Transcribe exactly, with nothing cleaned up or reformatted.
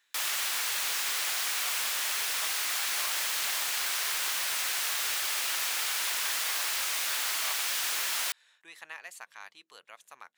โดยคณะและสาขาที่เปิดรับสมัคร